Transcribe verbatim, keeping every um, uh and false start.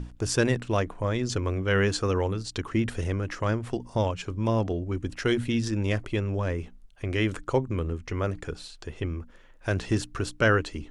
The Senate likewise, among various other honours, decreed for him a triumphal arch of marble with, with trophies in the Appian Way, and gave the cognomen of Germanicus to him and his prosperity,